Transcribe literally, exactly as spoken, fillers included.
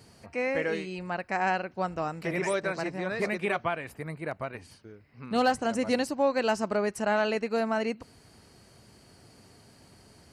Pero, y marcar cuanto antes. ¿Qué tipo de transiciones? Tienen que ir a pares, tienen que ir a pares. Sí. No, las transiciones supongo que las aprovechará el Atlético de Madrid